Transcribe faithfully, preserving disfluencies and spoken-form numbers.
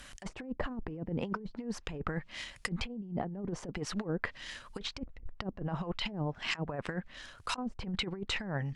a stray copy of an English newspaper containing a notice of his work, which Dick picked up in a hotel, however, caused him to return.